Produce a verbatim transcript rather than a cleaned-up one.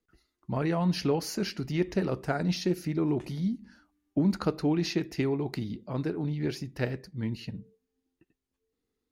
Marianne Schlosser studierte lateinische Philologie und katholische Theologie an der Universität München.